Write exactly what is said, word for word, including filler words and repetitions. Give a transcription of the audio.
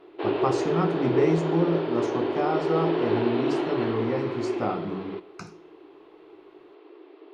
Appassionato di baseball, la sua casa era in vista dello Yankee Stadium.